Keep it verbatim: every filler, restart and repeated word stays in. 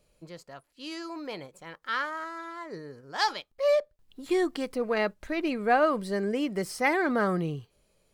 in just a few minutes, and I love it. Beep. You get to wear pretty robes and lead the ceremony.